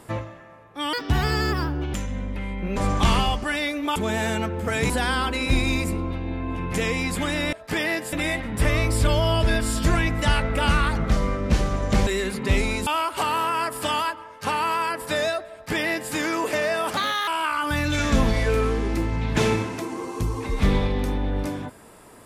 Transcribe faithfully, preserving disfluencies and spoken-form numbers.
I'll bring my when I praise out easy. Days when it takes all the strength I got. These days are hard fought, hard felt, been through hell. Hallelujah.